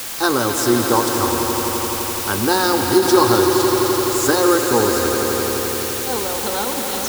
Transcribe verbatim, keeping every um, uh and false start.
L L C dot com. And now, here's your host, Sarah Causey.